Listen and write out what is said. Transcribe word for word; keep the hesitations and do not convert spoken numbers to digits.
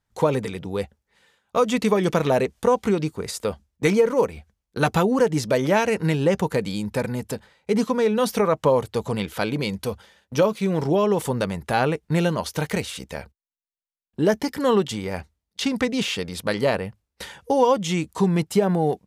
Quale delle due? Oggi ti voglio parlare proprio di questo, degli errori, la paura di sbagliare nell'epoca di Internet e di come il nostro rapporto con il fallimento giochi un ruolo fondamentale nella nostra crescita. La tecnologia ci impedisce di sbagliare? O oggi commettiamo